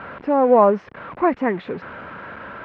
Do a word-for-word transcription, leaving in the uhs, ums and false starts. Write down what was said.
So I was quite anxious.